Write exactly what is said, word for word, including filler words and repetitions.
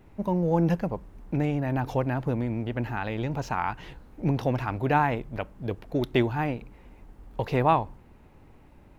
กังวลถ้าเกิดแบบในอนาคตนะเผื่อมึงมีปัญหาอะไรเรื่องภาษามึงโทรมาถามกูได้เดี๋ยวเดี๋ยวกูติวให้โอเคเปล่า